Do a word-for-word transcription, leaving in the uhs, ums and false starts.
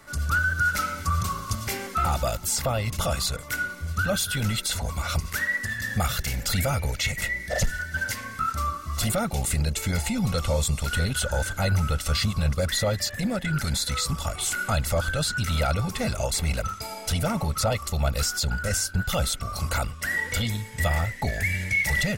Aber zwei Preise. Lass dir nichts vormachen. Mach den Trivago-Check. Trivago findet für vierhunderttausend Hotels auf hundert verschiedenen Websites immer den günstigsten Preis. Einfach das ideale Hotel auswählen. Trivago zeigt, wo man es zum besten Preis buchen kann. Trivago. Hotel